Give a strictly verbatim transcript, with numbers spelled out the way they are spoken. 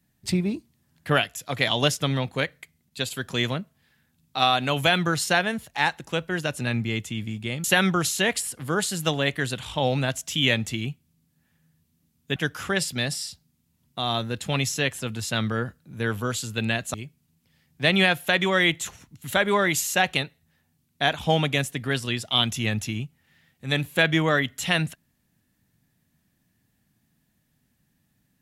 T V? Correct. Okay, I'll list them real quick just for Cleveland. Uh, November seventh at the Clippers. That's an N B A T V game. December sixth versus the Lakers at home. That's T N T. After Christmas, uh, the twenty-sixth of December, they're versus the Nets. Then you have February tw- February second at home against the Grizzlies on T N T. And then February tenth